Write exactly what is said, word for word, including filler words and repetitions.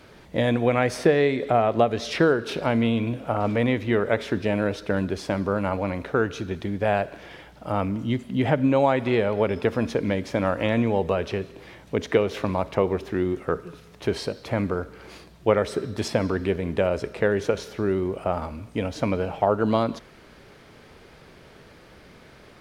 And when I say uh, love His church, I mean uh, many of you are extra generous during December, and I want to encourage you to do that. Um, you, you have no idea what a difference it makes in our annual budget, which goes from October through or to September, what our December giving does. It carries us through um, you know, some of the harder months.